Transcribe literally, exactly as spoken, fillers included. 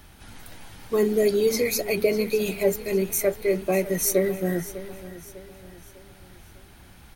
When the user's identity has been accepted by the server.